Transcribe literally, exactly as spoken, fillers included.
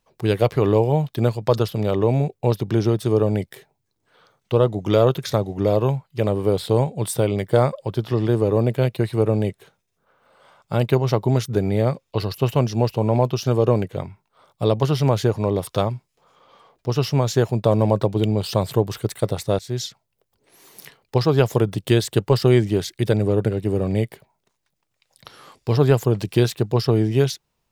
που για κάποιο λόγο την έχω πάντα στο μυαλό μου ως διπλή ζωή της Βερονίκ. Τώρα γκουγκλάρω και ξαναγκουγκλάρω για να βεβαιωθώ ότι στα ελληνικά ο τίτλος λέει Βερόνικα και όχι Βερονίκ. Αν και όπως ακούμε στην ταινία, ο σωστός τονισμός του ονόματος είναι Βερόνικα. Αλλά πόσο σημασία έχουν όλα αυτά, πόσο σημασία έχουν τα ονόματα που δίνουμε στους ανθρώπους και τις καταστάσεις, πόσο διαφορετικές και πόσο ίδιες ήταν η Βερόνικα και η Βερονίκ, πόσο διαφορετικές και πόσο ίδιες